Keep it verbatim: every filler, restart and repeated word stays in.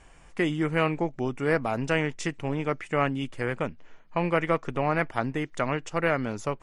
이유 회원국 모두의 만장일치 동의가 필요한 이 계획은 헝가리가 그동안의 반대 입장을 철회하면서